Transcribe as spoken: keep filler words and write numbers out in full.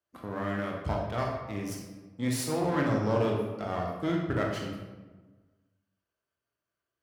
corona popped up is you saw in a lot of uh, food production